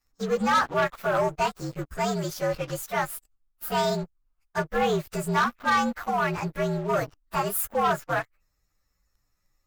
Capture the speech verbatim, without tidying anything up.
He would not work for old Becky, who plainly showed her distrust, saying, "A brave does not grind corn and bring wood, that is squaw's work."